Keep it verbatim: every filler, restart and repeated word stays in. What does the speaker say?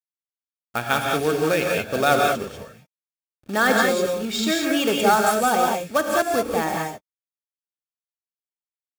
I have to work late at the laboratory. Nigel, you sure lead a dog's life. What's up with that?